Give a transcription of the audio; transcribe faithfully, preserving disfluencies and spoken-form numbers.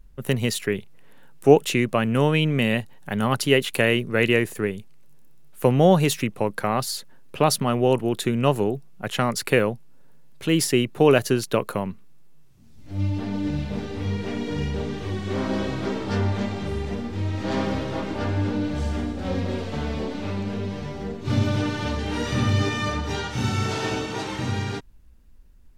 Within History, brought to you by Noreen Mir and R T H K Radio three. For more history podcasts, plus my World War Two novel, A Chance Kill, please see paul letters dot com.